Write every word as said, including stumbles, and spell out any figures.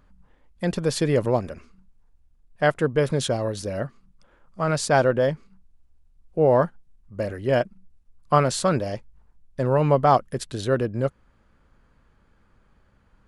into the City of London, after business hours there, on a Saturday, or, better yet, on a Sunday, and roam about its deserted nook